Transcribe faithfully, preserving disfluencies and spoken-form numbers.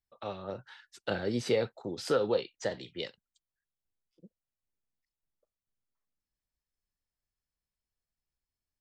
呃呃一些苦涩味在里面。